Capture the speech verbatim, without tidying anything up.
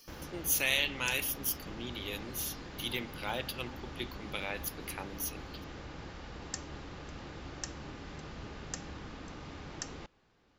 zählen meistens Comedians, die dem breiteren Publikum bereits bekannt sind.